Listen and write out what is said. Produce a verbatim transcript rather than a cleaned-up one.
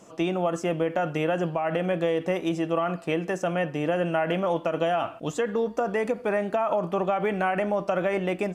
तीन वर्षीय बेटा धीरज बाड़े में गए थे। इसी दौरान खेलते समय धीरज नाड़ी में उतर गया। उसे डूबता देख प्रियंका और दुर्गा भी नाड़ी में उतर गई, लेकिन